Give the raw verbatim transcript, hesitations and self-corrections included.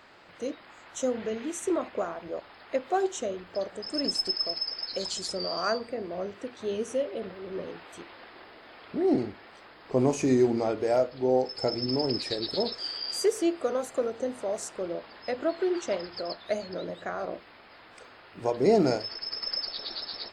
c'è un bellissimo acquario e poi c'è il porto turistico e ci sono anche molte chiese e monumenti. Mm, conosci un albergo carino in centro? Sì, sì, conosco l'Hotel Foscolo, è proprio in centro e non è caro. Va bene.